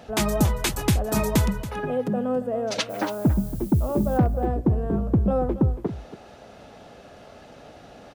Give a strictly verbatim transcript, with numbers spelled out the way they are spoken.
Flower, flower, esto no se va a acabar. Vamos para la página.